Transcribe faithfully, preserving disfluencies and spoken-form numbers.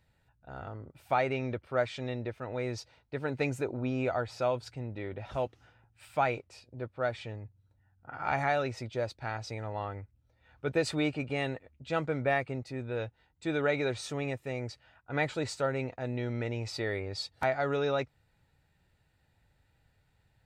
um, fighting depression in different ways, different things that we ourselves can do to help fight depression, I highly suggest passing it along. But this week, again, jumping back into the to the regular swing of things, I'm actually starting a new mini-series. I, I really like